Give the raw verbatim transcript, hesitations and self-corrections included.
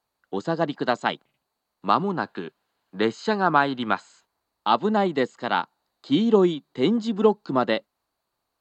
お下がりください。まもなく列車が参ります。危ないですから黄色い点字ブロックまで